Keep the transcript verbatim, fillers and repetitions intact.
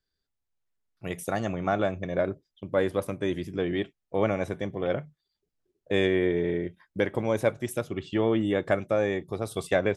muy extraña, muy mala en general. Es un país bastante difícil de vivir, o bueno, en ese tiempo lo era. Eh, ver cómo ese artista surgió y a canta de cosas sociales